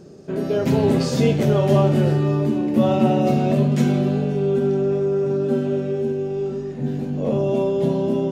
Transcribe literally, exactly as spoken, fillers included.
Therefore we seek no other but